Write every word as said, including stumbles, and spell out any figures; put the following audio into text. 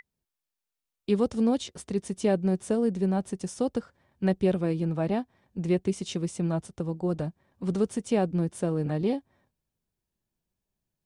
И вот в ночь с тридцати одной целой двенадцати сотых на первое января две тысячи восемнадцатого года в двадцати одной целой ноле